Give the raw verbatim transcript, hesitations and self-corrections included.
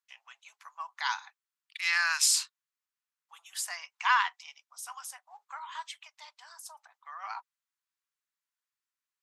And when you promote God, Yes. when you say God did it, when someone said, "Oh, girl, how'd you get that done so fast?" Girl, I